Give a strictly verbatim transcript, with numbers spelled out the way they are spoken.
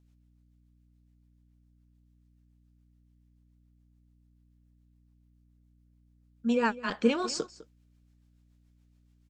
Mira, tenemos